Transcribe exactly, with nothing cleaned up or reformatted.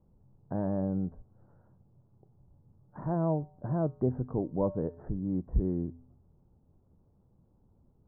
And how how difficult was it for you to